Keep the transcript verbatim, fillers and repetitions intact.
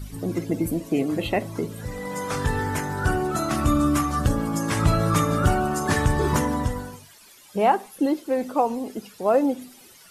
und dich mit diesen Themen beschäftigst. Herzlich willkommen. Ich freue mich